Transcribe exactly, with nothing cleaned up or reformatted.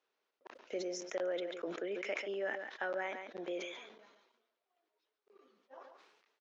Perezida wa Repubulika iyo aba mbere